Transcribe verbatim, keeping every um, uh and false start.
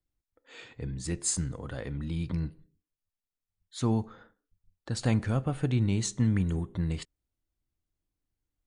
im Sitzen oder im Liegen, so dass dein Körper für die nächsten Minuten nicht